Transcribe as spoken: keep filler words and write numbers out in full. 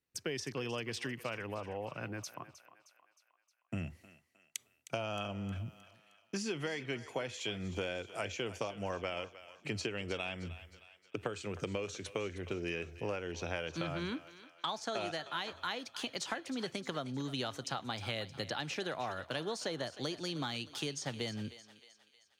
It's basically like a Street Fighter level, and it's fun. Mm. Um, this is a very good question that I should have thought more about, considering that I'm the person with the most exposure to the letters ahead of time. Mm-hmm. I'll tell you uh, that I, I can't, it's hard for me to think of a movie off the top of my head that I'm sure there are, but I will say that lately my kids have been